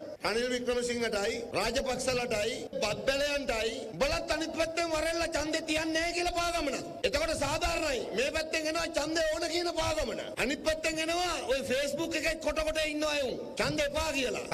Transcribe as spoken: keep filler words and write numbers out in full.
රනිල් වික්‍රමසිංහටයි රාජපක්ෂලටයි බද්දලයන්ටයි බලත් අනිත් පැත්තෙන් වරෙල්ල ඡන්දේ තියන්නේ නැහැ කියලා පාගමන. එතකොට සාධාරණයි මේ පැත්තෙන් එනවා ඡන්දේ ඕන කියන පාගමන. අනිත් පැත්තෙන් එනවා ඔය Facebook එකේ කොට කොට ඉන්නවා අය ඡන්දේ එපා කියලා.